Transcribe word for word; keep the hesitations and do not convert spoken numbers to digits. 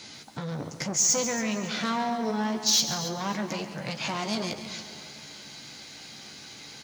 um, considering how much uh, water vapor it had in it,